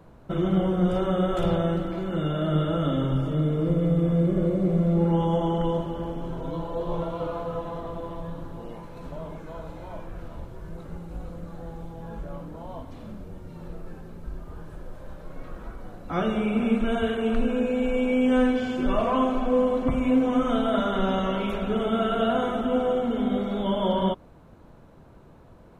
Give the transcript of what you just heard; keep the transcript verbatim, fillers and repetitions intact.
عينا يشرب بها عباد الله